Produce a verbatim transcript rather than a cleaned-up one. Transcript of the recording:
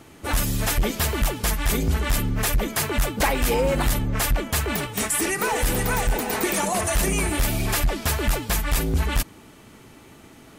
Gallera. Cinema, pica outra